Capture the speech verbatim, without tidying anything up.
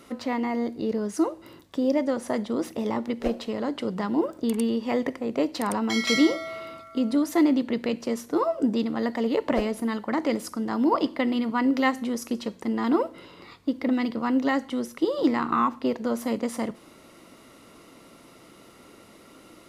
Channel ఈరోజు కీర dosa juice ఎలా ప్రిపేర్ చేయాలో చూద్దాము। ఇది హెల్త్కి అయితే చాలా మంచిది। ఈ జ్యూస్ అనేది ప్రిపేర్ చేస్తూ దీనివల్ల కలిగే ప్రయోజనాలు కూడా తెలుసుకుందాము। ఇక్కడ నేను వన్ గ్లాస్ జ్యూస్కి చెప్తున్నాను। ఇక్కడ మనకి వన్ గ్లాస్ జ్యూస్కి ఇలా హాఫ్ కీర దోస అయితే సరి